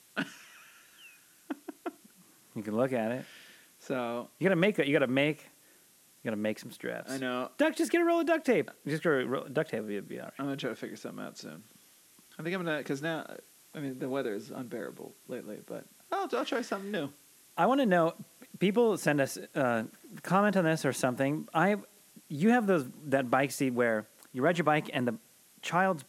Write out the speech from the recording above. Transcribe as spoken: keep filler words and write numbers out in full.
You can look at it. So you gotta make it. You gotta make. You gotta make some straps. I know. Duck, just get a roll of duct tape. Just get a roll, duct tape. Would be all right. I'm gonna try to figure something out soon. I think I'm gonna, because now, I mean, the weather is unbearable lately, but I'll I'll try something new. I want to know. People send us uh, comment on this or something. I, you have those that bike seat where you ride your bike and the child's